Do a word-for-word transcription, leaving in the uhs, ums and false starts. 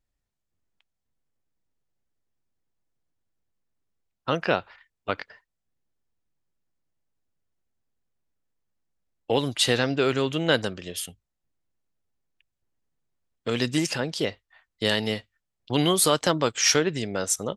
Kanka bak, oğlum çevremde öyle olduğunu nereden biliyorsun? Öyle değil kanki. Yani bunu zaten bak şöyle diyeyim ben sana.